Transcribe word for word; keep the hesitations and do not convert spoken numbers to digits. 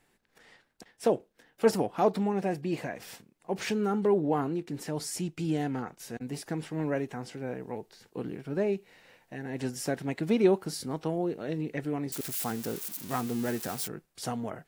So, first of all, how to monetize Beehive. Option number one, you can sell C P M ads, and this comes from a Reddit answer that I wrote earlier today, and I just decided to make a video because not all, everyone is going to find a random Reddit answer somewhere.